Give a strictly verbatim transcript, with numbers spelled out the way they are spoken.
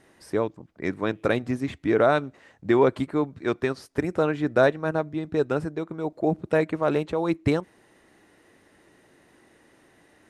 Celto, eles vão entrar em desespero. Ah, deu aqui que eu, eu tenho trinta anos de idade, mas na bioimpedância deu que meu corpo está equivalente a oitenta.